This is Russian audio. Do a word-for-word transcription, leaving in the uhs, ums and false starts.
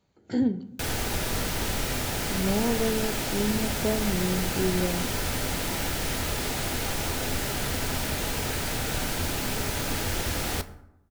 Новая кинокомедия.